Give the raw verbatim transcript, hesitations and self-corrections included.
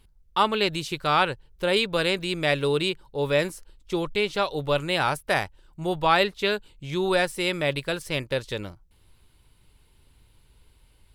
हमले दी शकार त्रेई ब'रें दी मैलोरी ओवेन्स चोटें शा उबरने आस्तै मोबाइल च यूऐस्सए मेडिकल सेंटर च न।